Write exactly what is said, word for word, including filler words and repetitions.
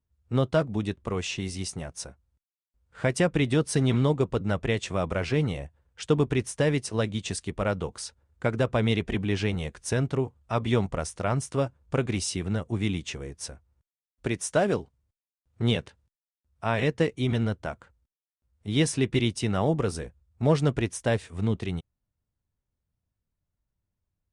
Но так будет проще изъясняться. Хотя придется немного поднапрячь воображение, чтобы представить логический парадокс, когда по мере приближения к центру объем пространства прогрессивно увеличивается. Представил? Нет. А это именно так. Если перейти на образы, можно представить внутренний